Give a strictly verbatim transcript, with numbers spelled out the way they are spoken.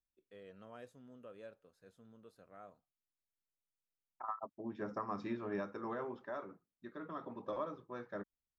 Eh, no es un mundo abierto, o sea, es un mundo cerrado. Ah, pucha, está macizo, ya te lo voy a buscar. Yo creo que en la computadora se puede descargar.